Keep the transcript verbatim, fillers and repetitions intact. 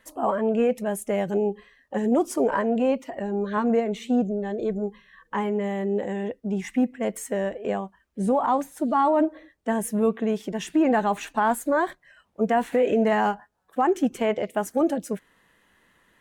Bau angeht, was deren äh, Nutzung angeht, ähm, haben wir entschieden, dann eben einen, äh, die Spielplätze eher so auszubauen, dass wirklich das Spielen darauf Spaß macht und dafür in der Quantität etwas runterzufahren.